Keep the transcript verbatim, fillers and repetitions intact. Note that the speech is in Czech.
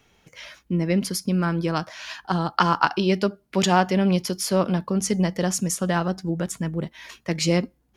nevím, co s ním mám dělat. A, a je to pořád jenom něco, co na konci dne teda smysl dávat vůbec nebude. Takže